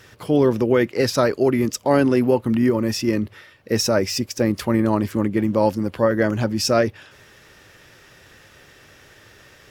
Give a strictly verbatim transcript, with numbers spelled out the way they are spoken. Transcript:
Caller of the Week, S A audience only. Welcome to you on S E N S A sixteen twenty-nine if you want to get involved in the program and have your say.